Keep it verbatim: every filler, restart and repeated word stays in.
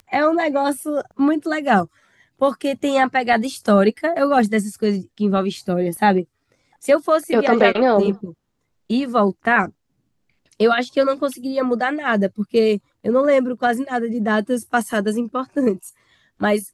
É um negócio muito legal, porque tem a pegada histórica. Eu gosto dessas coisas que envolvem história, sabe? Se eu fosse Eu viajar também no amo. tempo e voltar, eu acho que eu não conseguiria mudar nada, porque eu não lembro quase nada de datas passadas importantes. Mas